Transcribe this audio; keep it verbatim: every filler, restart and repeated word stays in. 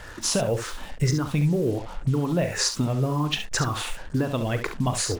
Self is nothing more nor less than a large, tough, leather-like muscle.